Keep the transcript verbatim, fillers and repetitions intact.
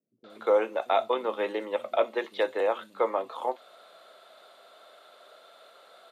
Lincoln a honoré l'émir Abdelkader comme un grand